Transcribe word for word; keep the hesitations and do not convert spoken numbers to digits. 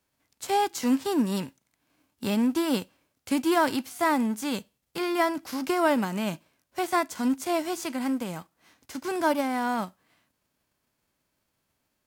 최중희님, 옌디 드디어 입사한 지 일 년 구 개월 만에 회사 전체 회식을 한대요. 두근거려요.